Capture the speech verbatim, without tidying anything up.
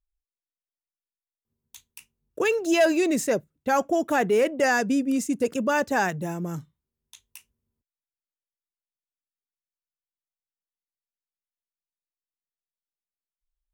Ƙungiyar UNICEF ta koka da yadda B B C ta ƙi ba ta dama.